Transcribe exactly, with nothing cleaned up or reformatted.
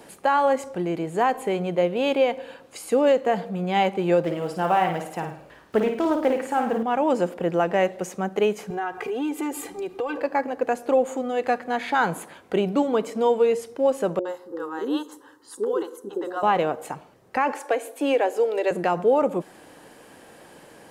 Усталость, поляризация, недоверие – все это меняет ее до неузнаваемости. Политолог Александр Морозов предлагает посмотреть на кризис не только как на катастрофу, но и как на шанс придумать новые способы говорить, спорить и договариваться. Как спасти разумный разговор?